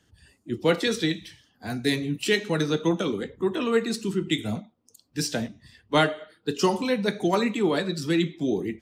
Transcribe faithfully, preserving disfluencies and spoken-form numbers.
You purchased it and then you checked what is the total weight. Total weight is two hundred fifty gram this time, but the chocolate, the quality wise, it is very poor. It